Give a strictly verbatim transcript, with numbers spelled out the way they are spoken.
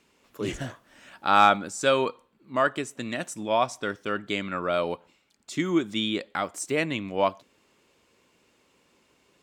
Please. um, so, Marcus, the Nets lost their third game in a row to the outstanding Milwaukee